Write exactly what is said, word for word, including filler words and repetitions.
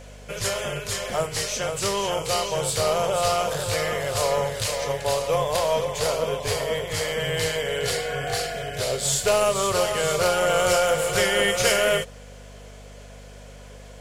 همیشه تو غم و سختی ها شما دام کردی، دستم رو گرفتی که